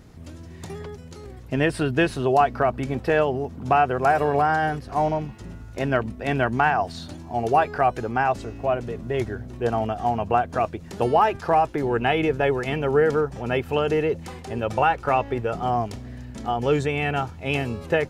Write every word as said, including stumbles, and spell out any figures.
And this is this is a white crappie. You can tell by their lateral lines on them and their and their mouths. On a white crappie, the mouths are quite a bit bigger than on a, on a black crappie. The white crappie were native. They were in the river when they flooded it, and the black crappie, the um, um, Louisiana and Texas